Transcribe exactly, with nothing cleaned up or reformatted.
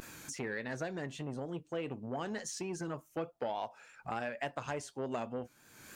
here. And as I mentioned, he's only played one season of football uh, at the high school level